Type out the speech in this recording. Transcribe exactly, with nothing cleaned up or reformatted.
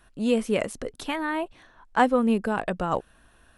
Yes, yes, but can I? I've only got about